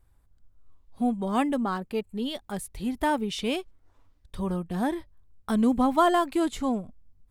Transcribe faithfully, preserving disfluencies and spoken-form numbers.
હું બોન્ડ માર્કેટની અસ્થિરતા વિશે થોડો ડર અનુભવવા લાગ્યો છું.